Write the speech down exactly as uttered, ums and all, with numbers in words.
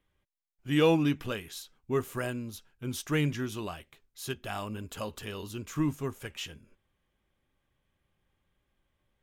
The only place where friends and strangers alike sit down and tell tales in truth or fiction.